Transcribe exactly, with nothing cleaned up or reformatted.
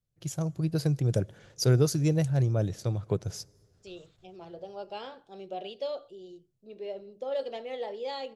quizás un poquito sentimental, sobre todo si tienes animales o mascotas. Sí, es más, lo tengo acá, a mi perrito, y mi pe- todo lo que me amó en la vida